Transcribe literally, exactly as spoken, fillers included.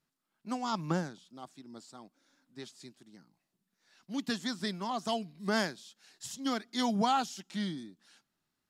Não há mas na afirmação deste centurião. Muitas vezes em nós há um mas. Senhor, eu acho que